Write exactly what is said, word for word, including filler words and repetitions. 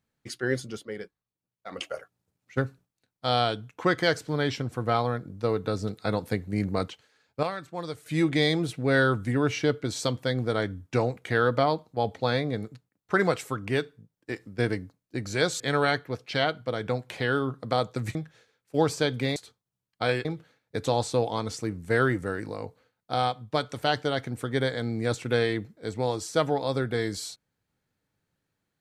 experience and just made it that much better. Sure. Uh, quick explanation for Valorant, though it doesn't, I don't think, need much. Valorant's one of the few games where viewership is something that I don't care about while playing and pretty much forget it, that it exists. Interact with chat, but I don't care about the viewing for said games. I, it's also honestly very, very low. Uh, but the fact that I can forget it, and yesterday, as well as several other days,